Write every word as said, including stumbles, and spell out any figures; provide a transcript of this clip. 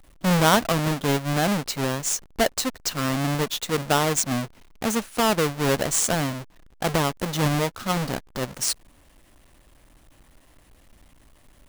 He not only gave money to us, but took time in which to advise me, as a father would a son, about the general conduct of the school.